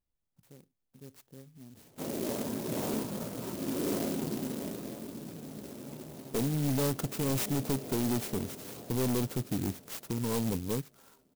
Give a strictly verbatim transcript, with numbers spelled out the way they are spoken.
İşte geçti yani. Onun mülakatı aslında çok da iyi geçmemiş. Haberleri çok iyi geçmişti. Onu almadılar.